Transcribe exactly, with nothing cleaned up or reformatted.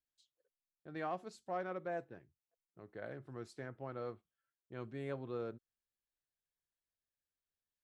And the office is probably not a bad thing. Okay. From a standpoint of, you know, being able to